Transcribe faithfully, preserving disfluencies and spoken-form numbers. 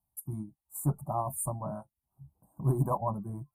to be shipped off somewhere where you don't want to be.